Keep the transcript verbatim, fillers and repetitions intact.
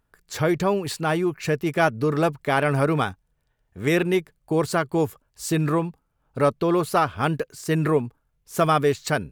छैठौँ स्नायु क्षतिका दुर्लभ कारणहरूमा वेर्निक कोर्साकोफ सिन्ड्रोम र तोलोसा हन्ट सिन्ड्रोम समावेश छन्।